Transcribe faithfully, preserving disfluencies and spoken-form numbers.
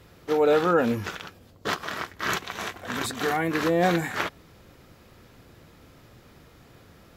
or whatever, and I just grind it in.